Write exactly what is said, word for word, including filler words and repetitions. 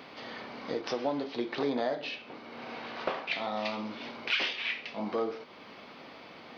It's a wonderfully clean edge um, on both